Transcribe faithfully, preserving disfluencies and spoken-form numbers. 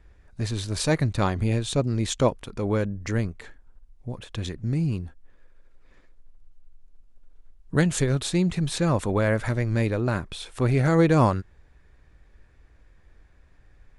This is the second time he has suddenly stopped at the word drink. What does it mean? Renfield seemed himself aware of having made a lapse, for he hurried on.